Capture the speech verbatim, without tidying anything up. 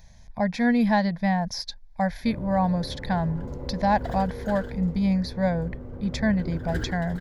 Our journey had advanced, our feet were almost come to that odd fork in being's road, eternity by turn.